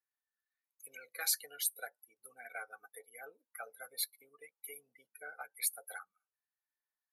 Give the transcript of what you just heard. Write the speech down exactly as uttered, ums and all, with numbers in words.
En el cas que no es tracti d'una errada material, caldrà descriure què indica aquesta trama.